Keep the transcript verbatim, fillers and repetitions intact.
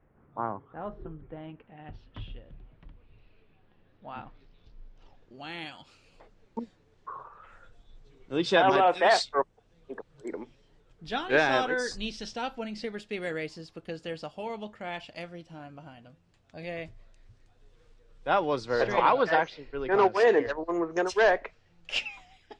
Wow. That was some dank ass shit. Wow. Wow. At least you have my that for freedom. Johnny yeah, Slaughter it's... needs to stop winning Super Speedway races because there's a horrible crash every time behind him. Okay? That was very hard. I was actually really gonna win scared. And everyone was gonna wreck.